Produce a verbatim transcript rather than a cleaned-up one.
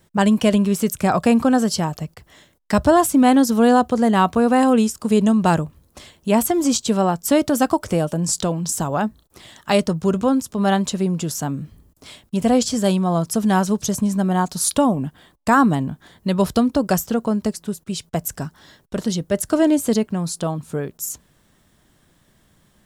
Malinké lingvistické okénko na začátek. Kapela si jméno zvolila podle nápojového lístku v jednom baru. Já jsem zjišťovala, co je to za koktejl, ten Stone Sour, a je to bourbon s pomerančovým džusem. Mě teda ještě zajímalo, co v názvu přesně znamená to stone, kámen, nebo v tomto gastrokontextu spíš pecka, protože peckoviny se řeknou stone fruits.